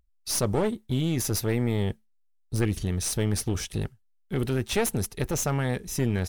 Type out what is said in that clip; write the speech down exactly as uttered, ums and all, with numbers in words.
с собой и со своими зрителями, со своими слушателями. И вот эта честность – это самая сильная